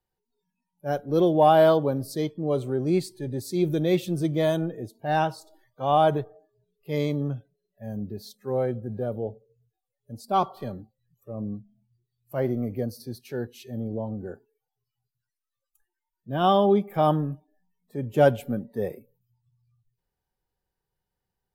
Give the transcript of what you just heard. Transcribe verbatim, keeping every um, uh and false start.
That little while when Satan was released to deceive the nations again is past. God came and destroyed the devil and stopped him from fighting against His church any longer. Now we come to Judgment Day.